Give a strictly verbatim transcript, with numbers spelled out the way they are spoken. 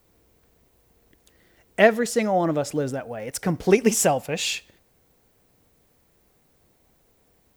Every single one of us lives that way. It's completely selfish.